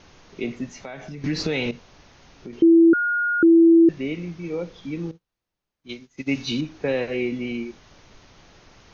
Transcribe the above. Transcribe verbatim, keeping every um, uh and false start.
Ele se disfarça de Bruce Wayne. Porque dele virou aquilo. E ele se dedica, ele